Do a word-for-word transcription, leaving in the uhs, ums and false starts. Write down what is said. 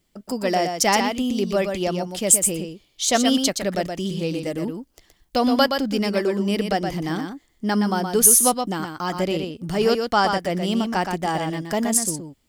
ಹಕ್ಕುಗಳ ಚಾರಿಟಿ ಲಿಬರ್ಟಿಯ ಮುಖ್ಯಸ್ಥೆ ಶಮಿ ಚಕ್ರಬರ್ತಿ ಹೇಳಿದರು, ತೊಂಬತ್ತು ದಿನಗಳು ನಿರ್ಬಂಧನ ನಮ್ಮ ದುಸ್ವಪ್ನ ಆದರೆ ಭಯೋತ್ಪಾದಕ ನೇಮಕಾತಿದಾರನ ಕನಸು.